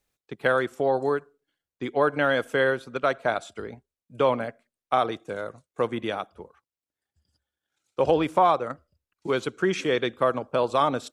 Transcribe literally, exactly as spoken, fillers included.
to carry forward the ordinary affairs of the dicastery, donec aliter provideatur. The Holy Father, who has appreciated Cardinal Pell's honesty